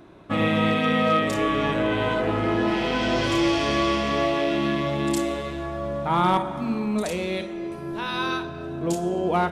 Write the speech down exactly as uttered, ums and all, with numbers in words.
ตับเล็ดลูก